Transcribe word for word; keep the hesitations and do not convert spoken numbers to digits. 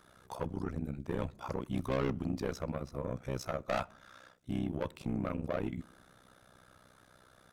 거부를 했는데요. 바로 이걸 문제 삼아서 회사가 이 워킹맘과의